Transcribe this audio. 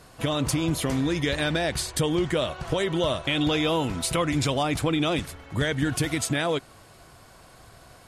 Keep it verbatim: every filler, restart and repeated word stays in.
On teams from Liga M X, Toluca, Puebla, and León starting July twenty-ninth. Grab your tickets now at